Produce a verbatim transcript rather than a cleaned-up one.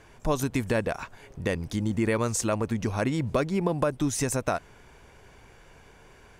positif dadah dan kini direman selama tujuh hari bagi membantu siasatan.